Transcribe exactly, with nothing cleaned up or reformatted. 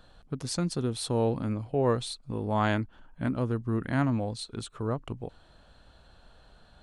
But the sensitive soul in the horse, the lion, and other brute animals is corruptible.